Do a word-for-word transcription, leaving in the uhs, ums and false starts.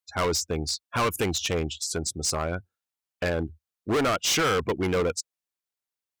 How is things? How have things changed since Messiah? And we're not sure, but we know that